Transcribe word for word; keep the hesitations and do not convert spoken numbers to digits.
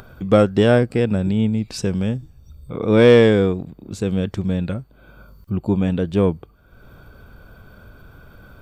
birthday yake na nini tuseme wewe useme tumeenda ulikuwa umeenda job